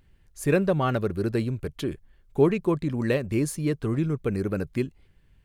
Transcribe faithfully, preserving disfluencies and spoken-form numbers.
சிறந்த மாணவர் விருதையும் பெற்று கோழிக்கோட்டில் உள்ள தேசிய தொழில்நுட்ப நிறுவனத்தில்